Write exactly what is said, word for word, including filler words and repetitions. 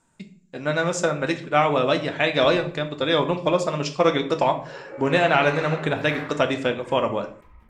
ان انا مثلا مالكش دعوه باي حاجه او ايا كان بطريقه، اقول لهم خلاص انا مش هخرج القطعه بناء على ان انا ممكن احتاج القطعه دي في في اقرب وقت.